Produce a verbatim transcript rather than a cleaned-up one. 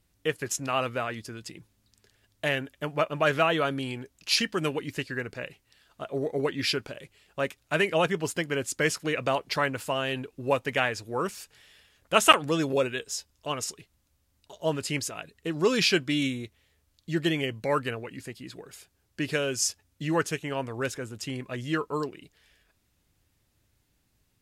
if it's not of value to the team. And, and by value, I mean cheaper than what you think you're going to pay uh, or, or what you should pay. Like, I think a lot of people think that it's basically about trying to find what the guy is worth. That's not really what it is, honestly, on the team side. It really should be you're getting a bargain on what you think he's worth because you are taking on the risk as the team a year early.